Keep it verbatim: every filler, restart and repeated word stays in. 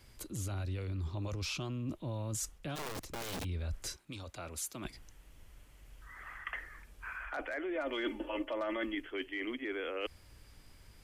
zárja ön hamarosan. Az elmúlt négy évet mi határozta meg? Hát előjáróban talán annyit, hogy én úgy érem,